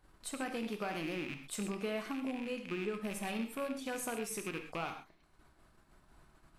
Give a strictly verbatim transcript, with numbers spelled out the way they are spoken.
추가된 기관에는 중국의 항공 및 물류 회사인 프론티어 서비스 그룹과